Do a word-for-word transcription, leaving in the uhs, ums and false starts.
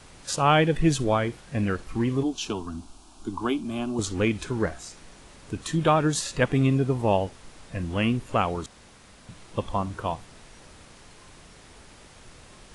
side of his wife and their three little children, the great man was laid to rest, the two daughters stepping into the vault and laying flowers upon the coffin.